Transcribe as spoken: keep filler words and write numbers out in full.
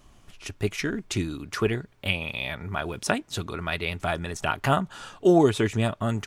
picture to Twitter and my website. So go to my day in five minutes dot com or search me out on